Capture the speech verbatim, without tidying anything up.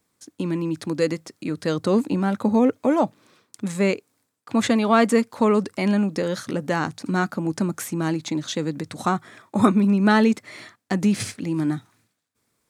אם אני מתמודדת יותר טוב עם האלכוהול או לא. וכמו שאני רואה את זה, כל עוד אין לנו דרך לדעת מה הכמות המקסימלית שנחשבת בטוחה, או המינימלית, עדיף להימנע.